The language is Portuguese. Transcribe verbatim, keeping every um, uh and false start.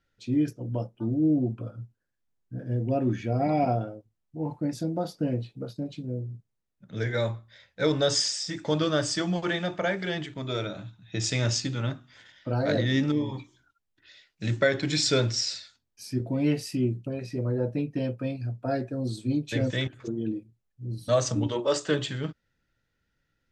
Ubatuba, é, Guarujá. Pô, conhecemos bastante, bastante mesmo. Legal. Eu nasci, quando eu nasci, eu morei na Praia Grande, quando eu era recém-nascido, né? Praia, Ali no, ali perto de Santos. se conheci, conheci, mas já tem tempo, hein? Rapaz, tem uns vinte Tem anos que eu tempo. fui ali. Uns Nossa, mudou bastante, viu?